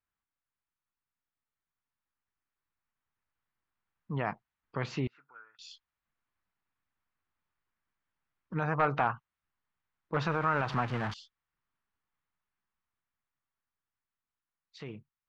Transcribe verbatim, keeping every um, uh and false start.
Ya, pues sí, sí puedes. No hace falta. Puedes hacerlo en las máquinas. Sí.